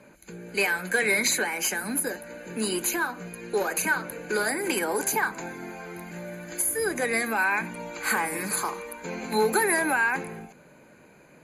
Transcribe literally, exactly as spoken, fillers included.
两个人甩绳子，你跳我跳，轮流跳。四个人玩很好，五个人玩